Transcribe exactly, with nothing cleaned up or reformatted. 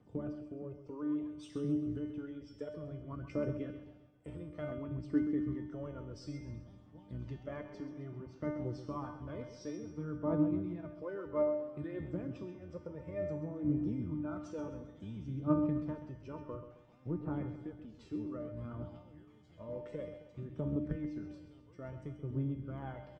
quest for three straight victories. Definitely want to try to get any kind of winning streak they can get going on this season and get back to a respectable spot. Nice save there by the Indiana player, but it eventually ends up in the hands of Wally McGee, who knocks down an easy, uncontested jumper. We're tied at fifty-two right now. Okay, here come the Pacers, trying to take the lead back.